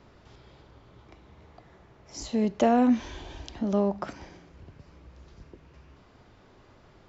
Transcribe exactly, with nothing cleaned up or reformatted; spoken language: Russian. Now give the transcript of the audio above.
суета лог